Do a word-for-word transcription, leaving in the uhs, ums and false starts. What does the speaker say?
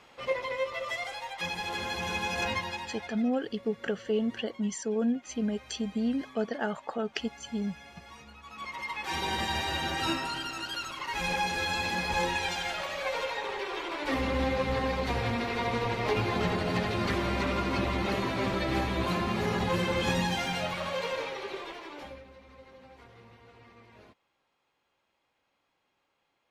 Cetamol, Ibuprofen, Prednison, Cimetidin oder auch Colchicin.